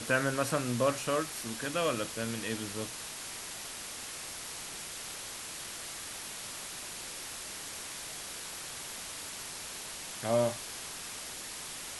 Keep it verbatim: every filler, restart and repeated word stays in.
بتعمل مثلا بار شارتس وكده ولا بتعمل ايه بالظبط؟ اه